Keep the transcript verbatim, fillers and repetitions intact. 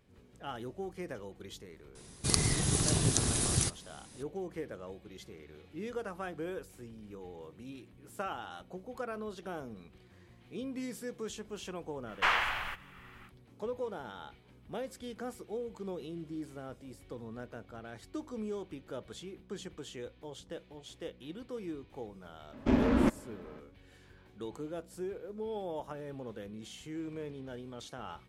あ、横尾啓太がお送りしている横尾啓太がお送りしている夕方ファイブ水曜日。さあここからの時間、インディースプッシュプッシュのコーナーです。このコーナー、毎月数多くのインディーズアーティストの中から一組をピックアップし、プッシュプッシュ押して押しているというコーナーです。ろくがつも早いものでに週目になりました。